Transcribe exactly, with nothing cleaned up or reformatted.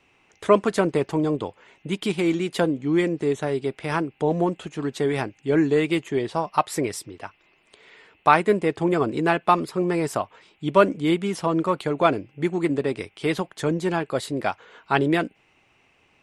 트럼프 전 대통령도 니키 헤일리 전 유엔 대사에게 패한 버몬트주를 제외한 열네 개 주에서 압승했습니다. 바이든 대통령은 이날 밤 성명에서 이번 예비선거 결과는 미국인들에게 계속 전진할 것인가 아니면